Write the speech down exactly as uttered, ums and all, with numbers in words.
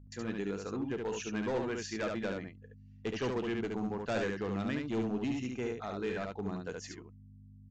della salute possono evolversi rapidamente e ciò potrebbe comportare aggiornamenti o modifiche alle raccomandazioni.